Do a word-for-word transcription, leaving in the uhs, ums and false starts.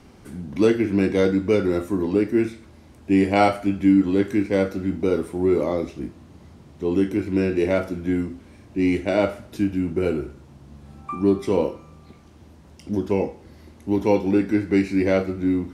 Lakers man gotta do better, and for the Lakers, they have to do. The Lakers have to do better for real. Honestly, the Lakers man, they have to do. They have to do better. Real talk. Real talk. Real talk. The Lakers basically have to do.